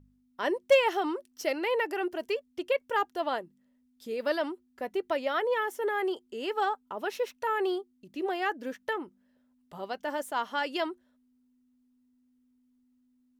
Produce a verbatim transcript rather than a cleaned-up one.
अन्ते अहं चेन्नैनगरं प्रति टिकेट् प्राप्तवान्, केवलं कतिपयानि आसनानि एव अवशिष्टानि इति मया दृष्टम्। भवतः साहाय्यं